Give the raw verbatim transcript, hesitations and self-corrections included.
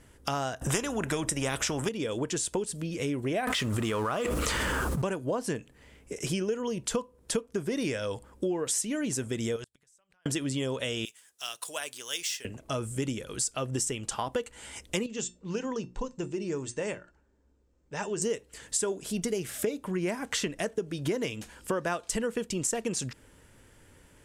Uh, then it would go to the actual video, which is supposed to be a reaction video, right? But it wasn't. He literally took took the video or a series of videos, because sometimes it was, you know, a uh, coagulation of videos of the same topic, and he just literally put the videos there. That was it. So he did a fake reaction at the beginning for about ten or fifteen seconds.